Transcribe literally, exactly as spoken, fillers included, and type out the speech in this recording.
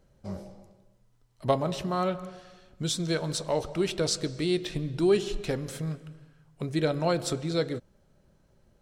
Aber manchmal müssen wir uns auch durch das Gebet hindurchkämpfen und wieder neu zu dieser Gewissheit